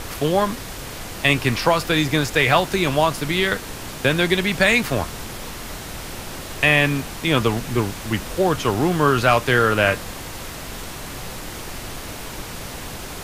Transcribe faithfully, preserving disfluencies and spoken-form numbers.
form and can trust that he's going to stay healthy and wants to be here, then they're going to be paying for him. And, you know, the, the reports or rumors out there that